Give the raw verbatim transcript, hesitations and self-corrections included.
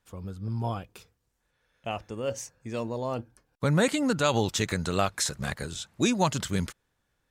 from his mic. After this, he's on the line. When making the double chicken deluxe at Macca's, we wanted to improve.